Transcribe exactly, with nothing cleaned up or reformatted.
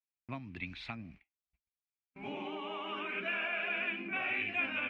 vandringssang.